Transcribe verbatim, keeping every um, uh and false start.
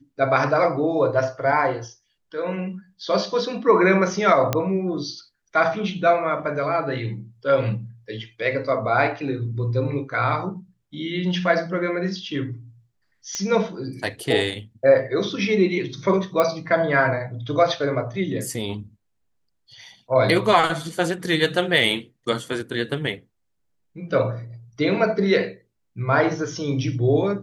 da Barra da Lagoa, das praias. Então, só se fosse um programa assim, ó, vamos, tá a fim de dar uma pedalada aí? Então, a gente pega a tua bike, le- botamos no carro e a gente faz um programa desse tipo. Se não, for- Pô, Saquei. é, eu sugeriria, tu falou que tu gosta de caminhar, né? Tu gosta de fazer uma trilha? Sim. Eu Olha, gosto de fazer trilha também. Gosto de fazer trilha também. então, tem uma trilha mais assim de boa,